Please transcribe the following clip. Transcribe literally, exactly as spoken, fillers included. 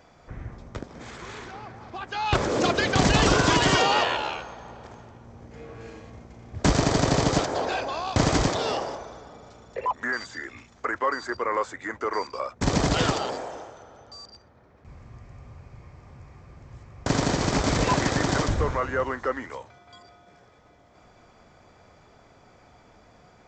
Bien, Seal. Prepárense para la siguiente ronda. Tiene un aliado en camino.